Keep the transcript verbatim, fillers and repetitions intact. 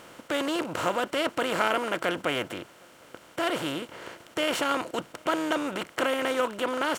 Company भवते परिहारं न कल्पयति तर्हि तेषाम् उत्पन्नं विक्रयणयोग्यं नास्ति।